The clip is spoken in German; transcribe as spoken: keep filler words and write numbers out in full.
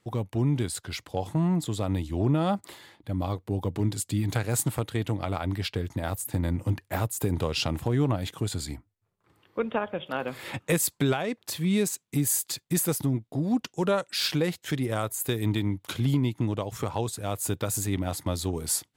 Bundes gesprochen. Susanne Johner. Der Marburger Bund ist die Interessenvertretung aller angestellten Ärztinnen und Ärzte in Deutschland. Frau Johner, ich grüße Sie. Guten Tag, Herr Schneider. Es bleibt, wie es ist. Ist das nun gut oder schlecht für die Ärzte in den Kliniken oder auch für Hausärzte, dass es eben erstmal so ist?